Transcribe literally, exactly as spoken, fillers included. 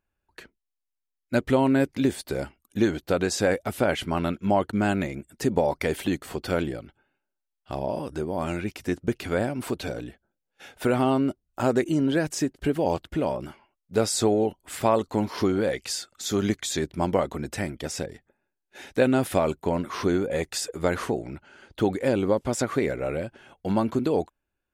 När planet lyfte lutade sig affärsmannen Mark Manning tillbaka i flygfåtöljen. Ja, det var en riktigt bekväm fåtölj. För han hade inrett sitt privatplan, Dassault Falcon sju X, så lyxigt man bara kunde tänka sig. Denna Falcon sju X-version tog elva passagerare och man kunde också